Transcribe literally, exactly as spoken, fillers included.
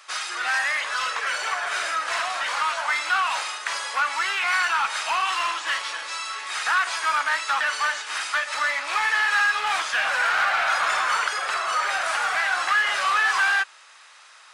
But I ain't no trick. Because we know when we add up all those inches, that's going to make the difference between winning and losing.